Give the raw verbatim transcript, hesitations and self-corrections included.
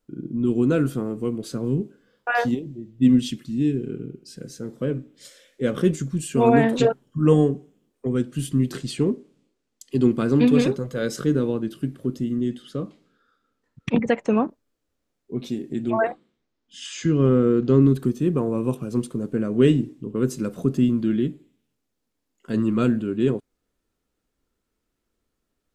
euh, neuronal, enfin, voilà, mon cerveau, qui est démultiplié, euh, c'est assez incroyable. Et après, du coup, sur un Ouais, autre j'avoue. plan, on va être plus nutrition. Et donc, par exemple, toi, ça Mhm, t'intéresserait d'avoir des trucs protéinés, tout ça. exactement. Ok, et donc, Ouais. sur, euh, d'un autre côté, bah, on va avoir par exemple ce qu'on appelle la whey. Donc, en fait, c'est de la protéine de lait, animale de lait.